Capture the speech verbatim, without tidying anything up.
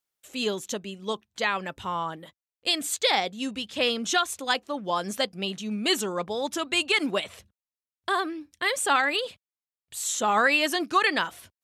feels to be looked down upon. Instead, you became just like the ones that made you miserable to begin with. Um, I'm sorry. Sorry isn't good enough.